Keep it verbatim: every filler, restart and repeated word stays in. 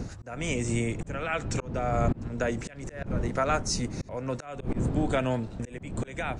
da mesi. Tra l'altro da, dai piani terra dei palazzi ho notato che sbucano delle piccole gabbie